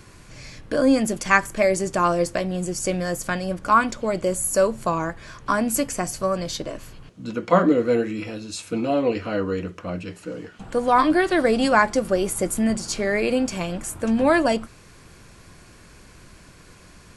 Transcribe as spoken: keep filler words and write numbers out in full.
Billions of taxpayers' dollars by means of stimulus funding have gone toward this, so far, unsuccessful initiative. The Department of Energy has this phenomenally high rate of project failure. The longer the radioactive waste sits in the deteriorating tanks, the more likely